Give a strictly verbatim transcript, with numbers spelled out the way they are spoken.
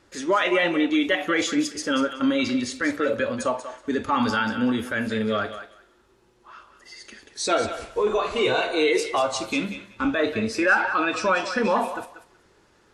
Because right at the end, when you do your decorations, it's going to look amazing. Just sprinkle a little bit on top with the Parmesan, and all your friends are going to be like, wow, this is good. So, what we've got here is our chicken and bacon. You see that? I'm going to try and trim off the